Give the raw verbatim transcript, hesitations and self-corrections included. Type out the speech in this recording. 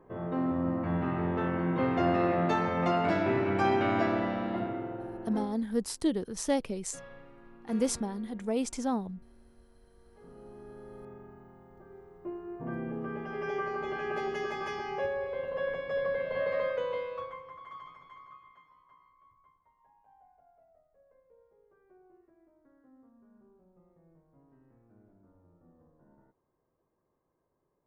A man who had stood at the staircase, and this man had raised his arm.